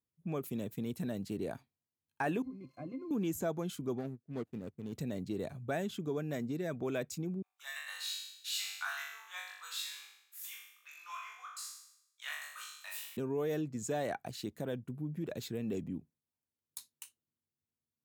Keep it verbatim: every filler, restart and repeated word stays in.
hukumar fina-finai ta Najeriya. Ali Nuhu ne sabon shugaban hukumar fina-finai ta Najeriya bayan shugaban Najeriya Bola Tinubu. Royal Desire a shekarar dubu biyu da ashirin da biyu.